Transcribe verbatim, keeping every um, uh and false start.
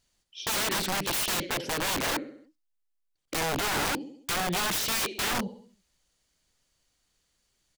Here is with the shape of the river. And down, and you see, oh,